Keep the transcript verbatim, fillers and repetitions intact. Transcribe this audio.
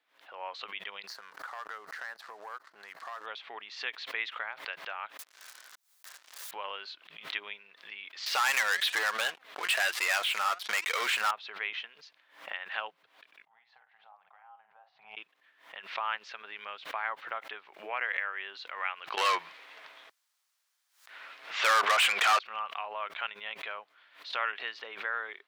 He'll also be doing some cargo transfer work from the Progress forty-six spacecraft at dock, as well as doing the Signer experiment, which has the astronauts make ocean observations and help researchers on the ground investigate and find some of the most bioproductive water areas around the globe. The third Russian cosmonaut, Oleg Kononenko, started his day very